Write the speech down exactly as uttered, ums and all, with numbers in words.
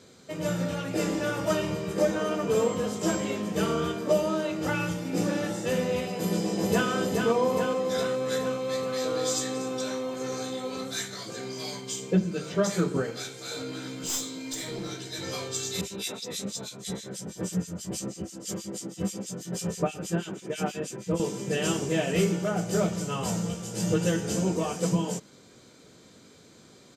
This is the trucker break. By the time we got into Tulsa town, we had eighty-five trucks and all, but there's a whole block of bones.